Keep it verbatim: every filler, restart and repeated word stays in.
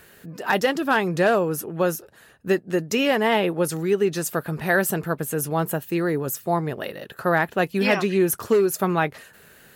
identifying does was the, the D N A was really just for comparison purposes once a theory was formulated, correct? Like you yeah. had to use clues from like